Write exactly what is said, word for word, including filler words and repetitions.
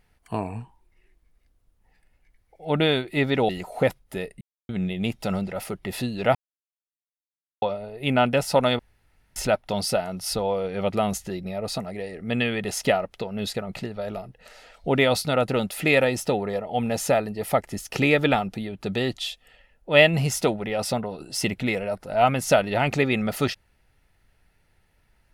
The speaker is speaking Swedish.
Ja. Och nu är vi då i sjätte juni nittonhundrafyrtiofyra. Och innan dess har de ju släppt on sands och övat landstigningar och sådana grejer. Men nu är det skarpt då, nu ska de kliva i land. Och det har snurrat runt flera historier om när Salinger faktiskt klev i land på Utah Beach. Och en historia som då cirkulerar att ja, men Salinger han klev in med första